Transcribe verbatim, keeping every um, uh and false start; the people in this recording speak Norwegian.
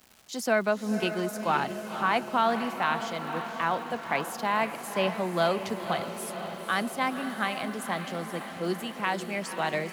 Sorbo from Giggly Squad. High quality fashion without the price tag. Say hello to Quince. I'm snagging high-end essentials like cozy cashmere sweaters,